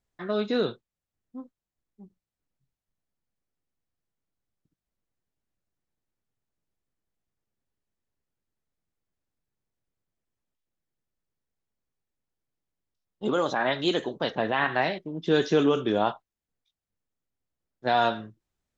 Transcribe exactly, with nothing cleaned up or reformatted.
Ăn thôi chứ. Thì bất động sản em nghĩ là cũng phải thời gian đấy, cũng chưa chưa luôn được. Giờ